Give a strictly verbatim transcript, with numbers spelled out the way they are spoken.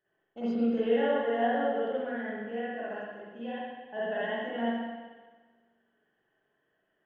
En su interior abovedado otro manantial que abastecía al palacio más